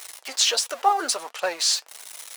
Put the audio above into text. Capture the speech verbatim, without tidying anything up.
It's just the bones of a place.